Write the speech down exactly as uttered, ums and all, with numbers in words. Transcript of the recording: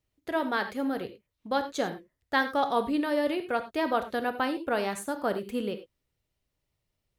ଚଳଚ୍ଚିତ୍ର ମାଧ୍ୟମରେ ବଚ୍ଚନ୍ ତାଙ୍କ ଅଭିନୟରେ ପ୍ରତ୍ୟାବର୍ତ୍ତନ ପାଇଁ ପ୍ରୟାସ କରିଥିଲେ ।